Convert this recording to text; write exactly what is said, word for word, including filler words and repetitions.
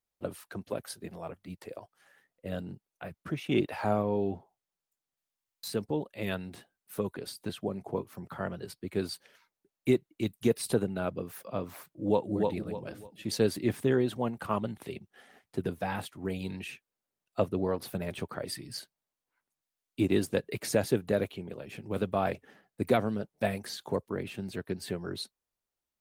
of complexity and a lot of detail. And I appreciate how simple and focused this one quote from Carmen is, because it it gets to the nub of of what we're what, dealing what, with. What, she says, if there is one common theme to the vast range of the world's financial crises, it is that excessive debt accumulation, whether by the government, banks, corporations, or consumers,